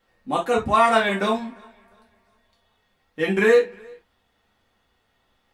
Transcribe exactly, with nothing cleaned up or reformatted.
மக்கள் போராட வேண்டும் என்று